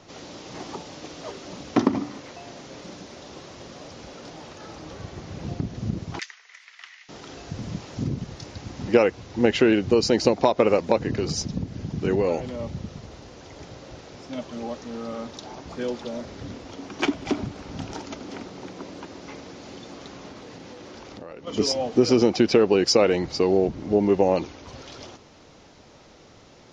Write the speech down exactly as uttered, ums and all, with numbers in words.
You got to make sure you, those things don't pop out of that bucket, because they will. I know. Snap their, their uh, tails back. All right. This, this isn't too terribly exciting, so we'll we'll move on.